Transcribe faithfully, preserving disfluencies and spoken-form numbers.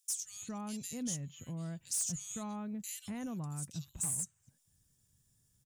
strong image or a strong analog of pulse.